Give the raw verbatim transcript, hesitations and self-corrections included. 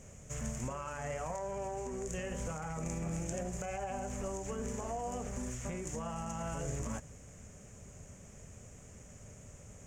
My only son in battle was lost, he was my